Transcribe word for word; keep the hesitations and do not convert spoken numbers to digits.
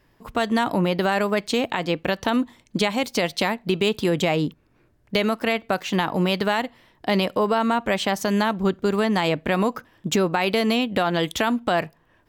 મુખપદના ઉમેદવારો વચ્ચે આજે પ્રથમ જાહેર ચર્ચા ડિબેટ યોજાઈ. ડેમોક્રેટ પક્ષના ઉમેદવાર અને ઓબામા પ્રશાસનના ભૂતપૂર્વ નાયબ પ્રમુખ જો બાઇડને ડોનાલ્ડ ટ્રમ્પ પર